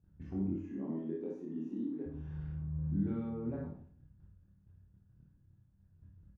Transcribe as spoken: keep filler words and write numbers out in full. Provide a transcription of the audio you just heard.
Il faut dessus, hein, il est assez visible. Le la grande.